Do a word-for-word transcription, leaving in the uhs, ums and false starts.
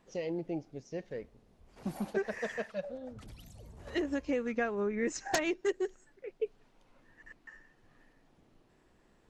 say anything specific. It's okay, we got what you were trying to say.